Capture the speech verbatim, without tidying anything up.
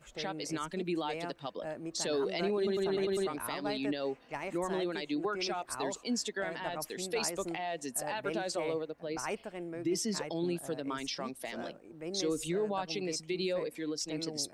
Shop is not going to be live to the public. So anyone who's from family, you know, normally when I do workshops, there's Instagram ads, there's Facebook ads, it's advertised all over the place. This is only for the Mindstrong family. So if you're watching this video, if you're listening to this